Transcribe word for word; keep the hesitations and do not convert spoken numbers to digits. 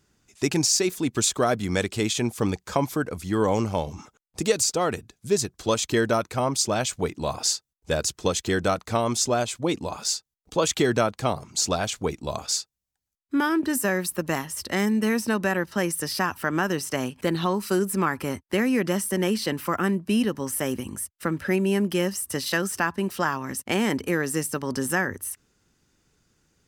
They can safely prescribe you medication from the comfort of your own home. To get started, visit plushcare.com slash weight loss. That's plushcare.com slash weight loss. plushcare.com slash weight loss. Mom deserves the best, and there's no better place to shop for Mother's Day than Whole Foods Market. They're your destination for unbeatable savings, from premium gifts to show-stopping flowers and irresistible desserts.